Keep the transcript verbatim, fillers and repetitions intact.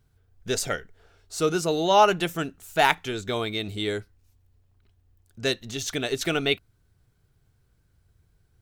this hurt. So there's a lot of different factors going in here that just gonna it's gonna make